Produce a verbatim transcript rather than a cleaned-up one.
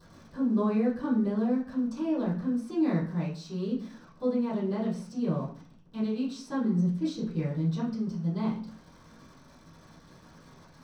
"Come lawyer, come miller, come tailor, come singer," cried she, holding out a net of steel, and at each summons a fish appeared and jumped into the net.